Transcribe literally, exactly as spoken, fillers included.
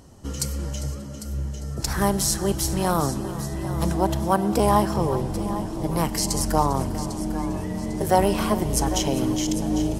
Time sweeps me on, and what one day I hold, the next is gone. The very heavens are changed,